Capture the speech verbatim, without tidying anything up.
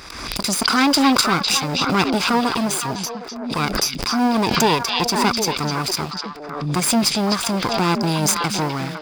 It was the kind of interaction that might be wholly innocent, yet, come when it did, it affected the mortal. There seemed to be nothing but bad news everywhere.